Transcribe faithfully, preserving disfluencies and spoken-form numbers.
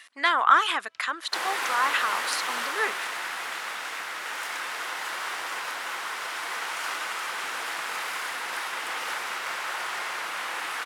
Now I have a comfortable, dry house on the roof.